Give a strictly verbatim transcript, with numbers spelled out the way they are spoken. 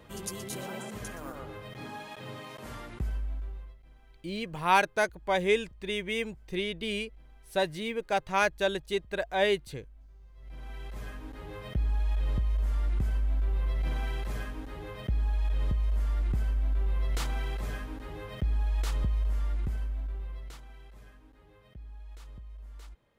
ई भारतक पहिल त्रिविम three D सजीव कथा चलचित्र अछि।